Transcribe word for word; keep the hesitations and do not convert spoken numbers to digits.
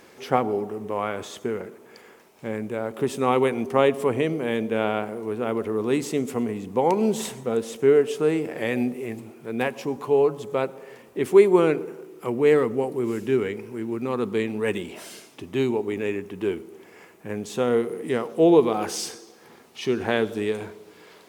troubled by a spirit. And uh, Chris and I went and prayed for him and uh, was able to release him from his bonds, both spiritually and in the natural cords. But if we weren't aware of what we were doing, we would not have been ready to do what we needed to do. And so, you know, all of us should have the uh,